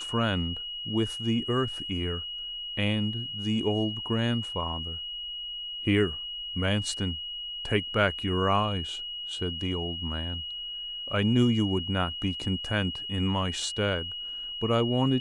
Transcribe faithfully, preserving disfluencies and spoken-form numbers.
best friend with the Earth Ear and the old grandfather. "Here, Manston, take back your eyes," said the old man. "I knew you would not be content in my stead, but I wanted